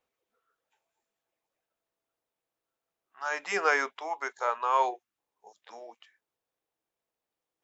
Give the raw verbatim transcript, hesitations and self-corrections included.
найди на ютубе канал вдудь